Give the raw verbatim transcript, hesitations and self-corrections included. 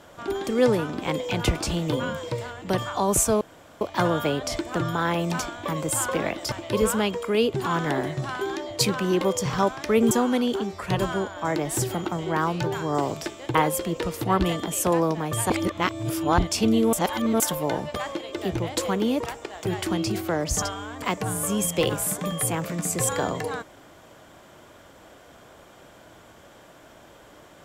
thrilling and entertaining, but also elevate the mind and the spirit. It is my great honor to be able to help bring so many incredible artists from around the world as be performing a solo myself at the Continuous Festival, April twentieth through twenty-first at Z Space in San Francisco.